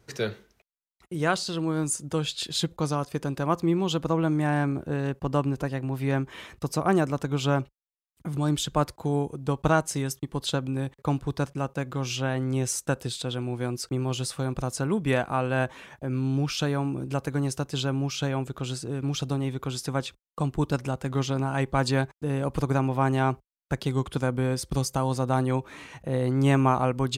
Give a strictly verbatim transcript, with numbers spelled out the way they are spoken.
Ty. Ja szczerze mówiąc dość szybko załatwię ten temat, mimo że problem miałem y, podobny, tak jak mówiłem, to co Ania, dlatego że w moim przypadku do pracy jest mi potrzebny komputer, dlatego że niestety, szczerze mówiąc, mimo że swoją pracę lubię, ale muszę ją, dlatego niestety, że muszę ją wykorzy- muszę do niej wykorzystywać komputer, dlatego że na iPadzie y, oprogramowania takiego, które by sprostało zadaniu, nie ma albo